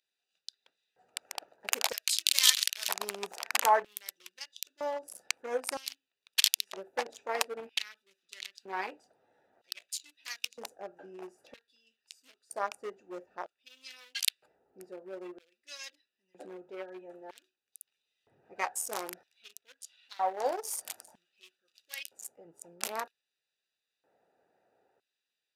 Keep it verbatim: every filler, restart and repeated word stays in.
I picked up two bags of these garden medley vegetables, frozen. These are the French fries we're going to have with dinner tonight. I got two packages of these turkey smoked sausage with jalapeno. These are really, really good, and there's no dairy in them. I got some paper towels, some paper plates, and some napkins.